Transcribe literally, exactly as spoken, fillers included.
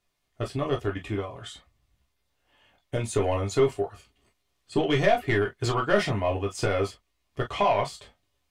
That's another thirty-two dollars. And so on and so forth. So what we have here is a regression model that says the cost